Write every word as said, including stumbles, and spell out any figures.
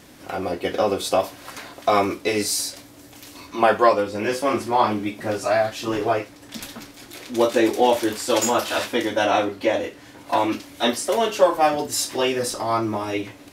I might get other stuff, um, is my brother's, and this one's mine because I actually like what they offered so much. I figured that I would get it. Um, I'm still unsure if I will display this on my